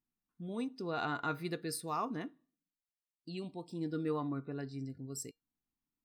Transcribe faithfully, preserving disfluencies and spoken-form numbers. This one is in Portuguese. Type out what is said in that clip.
muito a, a vida pessoal, né? E um pouquinho do meu amor pela Disney com vocês.